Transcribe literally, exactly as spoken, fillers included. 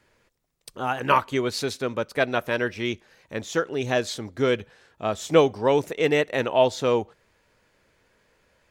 uh, innocuous system, but it's got enough energy and certainly has some good uh, snow growth in it, and also